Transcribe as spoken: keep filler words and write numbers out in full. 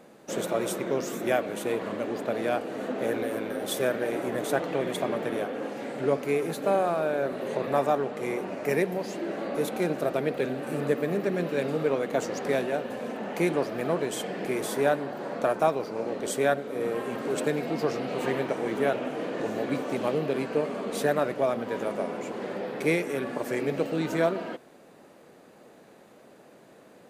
Estadísticos fiables, ¿eh? No me gustaría el, el ser inexacto en esta materia. Lo que esta jornada lo que queremos es que el tratamiento, independientemente del número de casos que haya, que los menores que sean tratados o que sean, eh, estén incluso en un procedimiento judicial como víctima de un delito, sean adecuadamente tratados. Que el procedimiento judicial